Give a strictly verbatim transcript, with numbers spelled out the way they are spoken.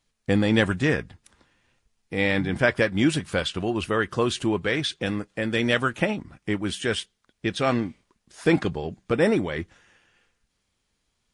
And they never did. And, in fact, that music festival was very close to a base, and and they never came. It was just, it's unthinkable. But anyway,